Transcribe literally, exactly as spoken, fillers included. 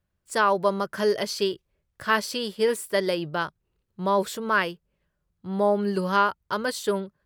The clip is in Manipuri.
ꯆꯥꯎꯕ ꯃꯈꯜ ꯑꯁꯤ ꯈꯥꯁꯤ ꯍꯤꯜꯁꯇ ꯂꯩꯕ ꯃꯧꯁꯃꯥꯏ, ꯃꯧꯝꯂꯨꯍ ꯑꯃꯁꯨꯡ